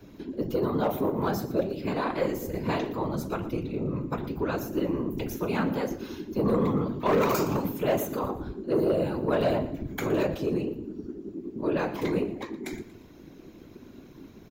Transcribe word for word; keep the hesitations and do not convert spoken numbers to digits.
Tiene una forma súper ligera, es gel con unas partículas de exfoliantes, tiene un olor muy fresco, eh, huele, huele a kiwi, huele a kiwi.